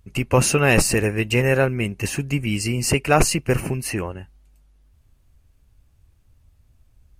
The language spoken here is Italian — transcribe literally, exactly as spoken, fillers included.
I punti possono essere generalmente suddivisi in sei classi per funzione.